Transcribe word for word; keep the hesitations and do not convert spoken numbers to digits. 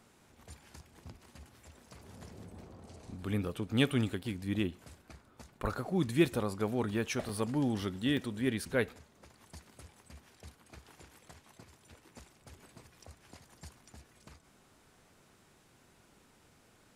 Блин, да тут нету никаких дверей. Про какую дверь-то разговор? Я что-то забыл уже. Где эту дверь искать?